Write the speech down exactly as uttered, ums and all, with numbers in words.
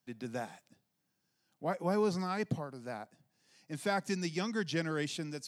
to that? Why, why wasn't I part of that? In fact, in the younger generation that's